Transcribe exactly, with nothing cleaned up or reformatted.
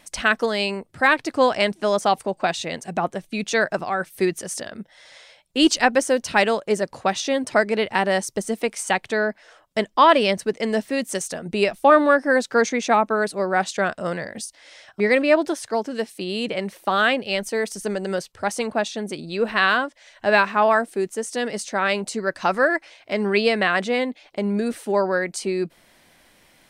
tackling practical and philosophical questions about the future of our food system. Each episode title is a question targeted at a specific sector, an audience within the food system, be it farm workers, grocery shoppers, or restaurant owners. You're going to be able to scroll through the feed and find answers to some of the most pressing questions that you have about how our food system is trying to recover and reimagine and move forward to